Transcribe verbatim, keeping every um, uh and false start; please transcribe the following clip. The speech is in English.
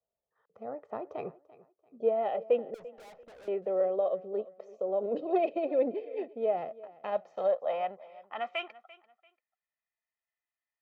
They're exciting. Yeah, I think definitely there were a lot of leaps along the way. when- yeah, absolutely. And and I think